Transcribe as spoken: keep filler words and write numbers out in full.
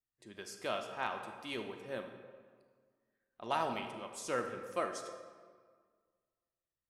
to discuss how to deal with him. Allow me to observe him first.